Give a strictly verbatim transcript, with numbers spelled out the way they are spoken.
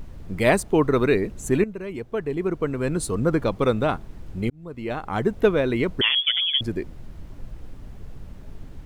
case போடுறவரு சிலிண்டரை எப்ப deliver பண்ணுவேன்னு சொன்னதுக்கு அப்புறம் தான் நிம்மதியா அடுத்த வேலையை